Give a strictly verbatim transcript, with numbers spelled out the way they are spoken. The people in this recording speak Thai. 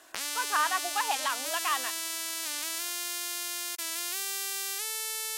ก็ช้านะกูก็เห็นหลังมึงละกันอ่ะ